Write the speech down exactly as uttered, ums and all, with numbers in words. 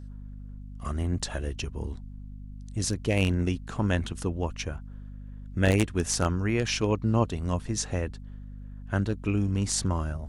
unintelligible, is again the comment of the watcher, made with some reassured nodding of his head and a gloomy smile.